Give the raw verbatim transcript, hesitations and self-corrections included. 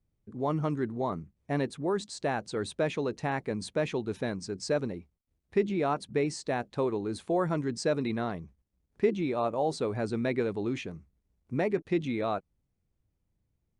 one hundred one, and its worst stats are special attack and special defense at seventy. Pidgeot's base stat total is four hundred seventy-nine. Pidgeot also has a Mega Evolution. Mega Pidgeot